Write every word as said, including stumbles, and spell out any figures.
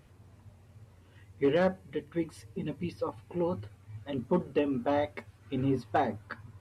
He wrapped the twigs in a piece of cloth and put them back in his bag.